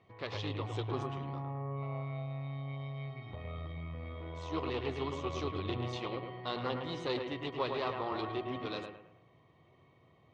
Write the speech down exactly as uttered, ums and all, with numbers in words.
caché dans ce costume. Sur les réseaux sociaux de l'émission, un indice a été dévoilé avant le début de la...